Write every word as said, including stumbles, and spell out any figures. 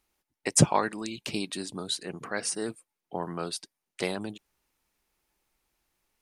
It's hardly Cage's most impressive or most damaging.